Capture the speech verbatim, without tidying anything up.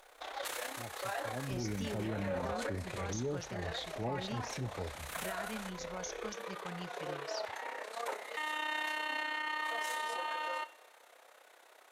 Es diu boscos de lacipoli, rar en els boscos de coníferes.